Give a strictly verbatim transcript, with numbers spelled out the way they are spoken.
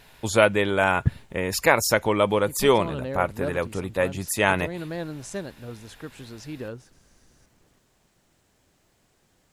causa della eh, scarsa collaborazione da parte delle autorità egiziane.